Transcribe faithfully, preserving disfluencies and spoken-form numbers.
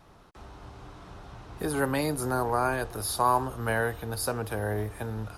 His remains now lie at the Somme American Cemetery in